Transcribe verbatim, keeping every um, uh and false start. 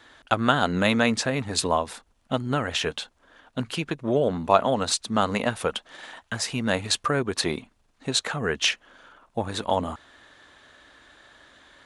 A man may maintain his love, and nourish it, and keep it warm by honest manly effort, as he may his probity, his courage, or his honour.